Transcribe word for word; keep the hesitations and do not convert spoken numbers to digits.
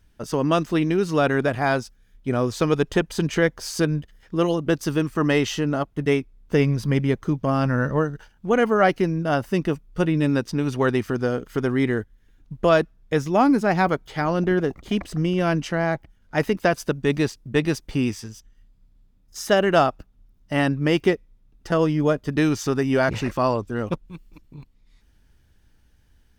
So a monthly newsletter that has, you know, some of the tips and tricks and little bits of information, up-to-date things, maybe a coupon or, or whatever I can uh, think of putting in that's newsworthy for the for the reader. But as long as I have a calendar that keeps me on track, I think that's the biggest biggest piece is set it up and make it tell you what to do so that you actually follow through.